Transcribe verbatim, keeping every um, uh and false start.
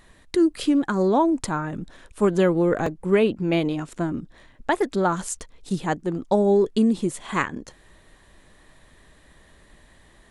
took him a long time, for there were a great many of them, but at last he had them all in his hand.